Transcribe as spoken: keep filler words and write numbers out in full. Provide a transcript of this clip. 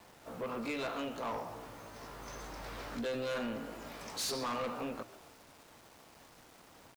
pergilah engkau dengan semangat engkau